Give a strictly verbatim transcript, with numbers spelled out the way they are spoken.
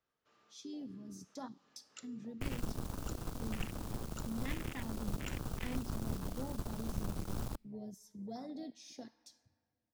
She was docked and rebuilt in Nantawi, and her bow visor was welded shut.